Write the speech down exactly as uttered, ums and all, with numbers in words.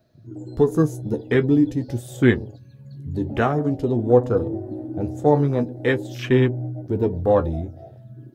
possess the ability to swim. They dive into the water and forming an S shape with a body